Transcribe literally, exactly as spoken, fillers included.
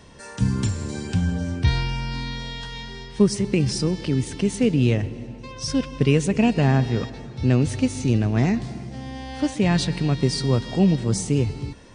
Você pensou que eu esqueceria? Surpresa agradável. Não esqueci, não é? Você acha que uma pessoa como você